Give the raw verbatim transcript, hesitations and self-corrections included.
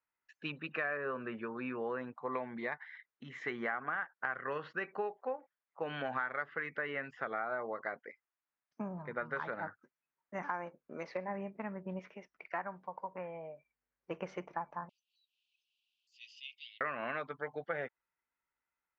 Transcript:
típica de donde yo vivo, en Colombia, y se llama arroz de coco con mojarra frita y ensalada de aguacate. No, ¿Qué tal te suena? A ver, me suena bien, pero me tienes que explicar un poco que, de qué se trata. Sí, sí, claro, no, no te preocupes.